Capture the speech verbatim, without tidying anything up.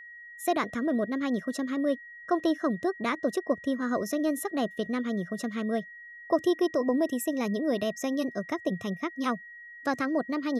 Giai đoạn tháng mười một năm hai nghìn không trăm hai mươi, công ty Khổng Tước đã tổ chức cuộc thi Hoa hậu doanh nhân sắc đẹp Việt Nam hai nghìn không trăm hai mươi. Cuộc thi quy tụ bốn mươi thí sinh là những người đẹp doanh nhân ở các tỉnh thành khác nhau. Vào tháng một năm hai nghìn